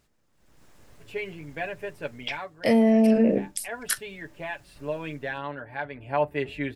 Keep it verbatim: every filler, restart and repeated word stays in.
Changing benefits of meow grip. Uh, ever see your cat slowing down or having health issues